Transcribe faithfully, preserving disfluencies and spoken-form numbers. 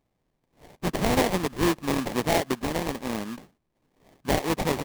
The comma in the Greek means without beginning and end, that which has